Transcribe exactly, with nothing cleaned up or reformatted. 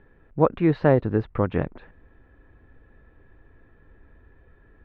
What do you say to this project?